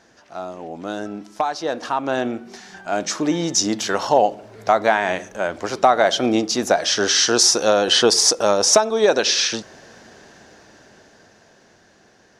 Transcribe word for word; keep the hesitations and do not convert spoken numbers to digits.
呃，我们发现他们呃出了一级之后，大概呃不是大概，圣经记载是十四呃是呃三个月的时。